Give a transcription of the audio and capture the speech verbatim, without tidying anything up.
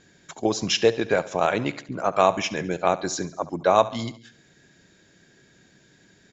großen Städte der Vereinigten Arabischen Emirate sind Abu Dhabi,